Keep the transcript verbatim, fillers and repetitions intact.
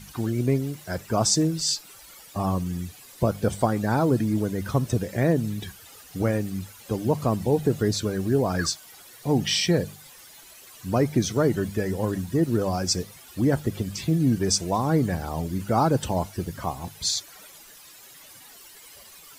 screaming at Gus is. Um, but the finality, when they come to the end, when the look on both their faces when they realize, oh shit, Mike is right, or they already did realize it, we have to continue this lie now. We've got to talk to the cops.